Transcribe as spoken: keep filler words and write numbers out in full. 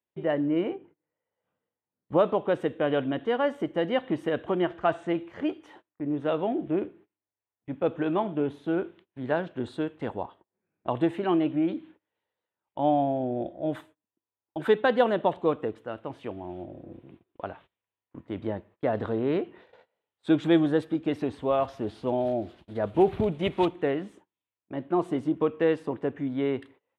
d'années. Voilà pourquoi cette période m'intéresse, c'est-à-dire que c'est la première trace écrite que nous avons de, du peuplement de ce village, de ce terroir. Alors, de fil en aiguille, on ne fait pas dire n'importe quoi au texte, attention, on, voilà, tout est bien cadré. Ce que je vais vous expliquer ce soir, ce sont, il y a beaucoup d'hypothèses. Maintenant, ces hypothèses sont appuyées